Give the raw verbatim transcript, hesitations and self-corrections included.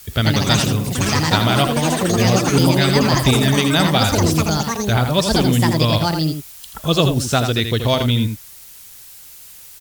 éppen meghatározó számára, de az önmagában a tényen még nem változik. Tehát az, hogy mondjuk a, az a húsz százalék vagy harminc